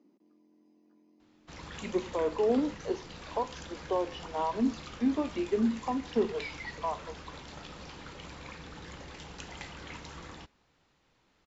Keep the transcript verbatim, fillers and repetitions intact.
Die Bevölkerung ist trotz des deutschen Namens überwiegend französischsprachig.